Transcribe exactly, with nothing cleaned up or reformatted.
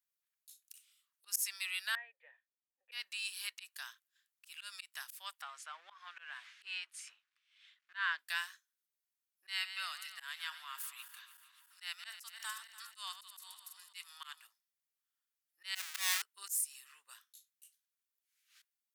Osimiri Niger nke dị ihe dịka kilomita four thousand one hundred eighty na-aga n'ebe ọdịda anyanwụ Afrịka na-emetụta ndụ ọtụtụ ndị mmadụ n'ebe o si eruba.